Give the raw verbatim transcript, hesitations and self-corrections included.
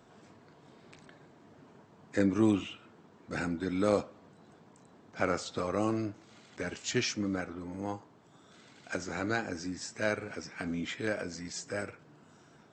امروز به حمدالله پرستاران در چشم مردم ما از همه عزیزتر، از همیشه عزیزتر